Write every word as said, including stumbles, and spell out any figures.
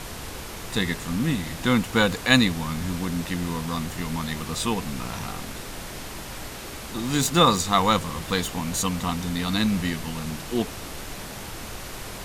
Take it from me, don't bet anyone who wouldn't give you a run for your money with a sword in their hand. This does, however, place one sometimes in the unenviable and awkward